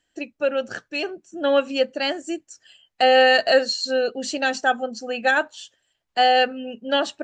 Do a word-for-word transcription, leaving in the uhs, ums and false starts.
elétrico parou de repente, não havia trânsito, uh, as, os sinais estavam desligados, um, nós